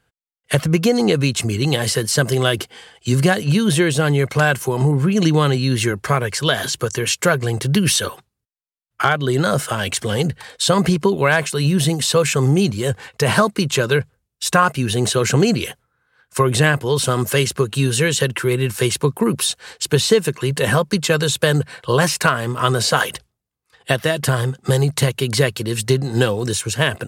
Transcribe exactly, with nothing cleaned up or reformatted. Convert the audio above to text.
At the beginning of each meeting, I said something like, "You've got users on your platform who really want to use your products less, but they're struggling to do so." Oddly enough, I explained, some people were actually using social media to help each other stop using social media. For example, some Facebook users had created Facebook groups specifically to help each other spend less time on the site. At that time, many tech executives didn't know this was happening.